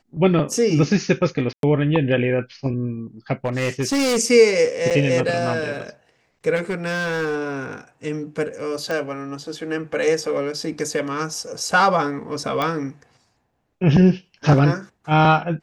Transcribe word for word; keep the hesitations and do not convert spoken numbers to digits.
Bueno, no sé Sí, si sepas que los Power Rangers en realidad son japoneses sí, sí, que e- tienen otro nombre, pues. era, creo que una, empre- o sea, bueno, no sé si una empresa o algo así que se llama S- Saban o Saban. Ujú, Saban. Ajá. Ah,